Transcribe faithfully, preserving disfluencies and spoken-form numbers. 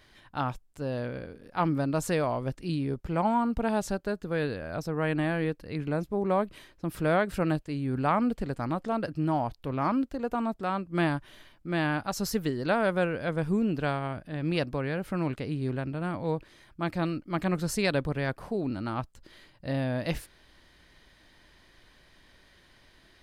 att eh, använda sig av ett E U-plan på det här sättet. Det var ju, alltså Ryanair är ju ett irländskt bolag som flög från ett E U-land till ett annat land, ett NATO-land till ett annat land med, med alltså civila, över, över hundra eh, medborgare från olika E U-länderna. Och man kan, man kan också se det på reaktionerna att eh, efter